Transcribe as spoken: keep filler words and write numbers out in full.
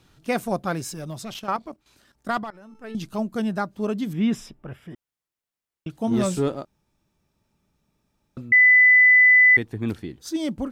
quer fortalecer a nossa chapa, trabalhando para indicar uma candidatura de vice-prefeito. E como Isso... nós... Prefeito Firmino Filho. Sim, porque